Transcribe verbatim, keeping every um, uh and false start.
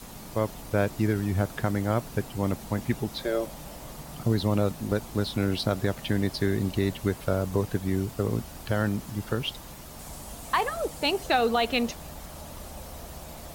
up that either of you have coming up that you want to point people to? I always want to let listeners have the opportunity to engage with uh, both of you. So, Taryn, you first? I don't think so. Like in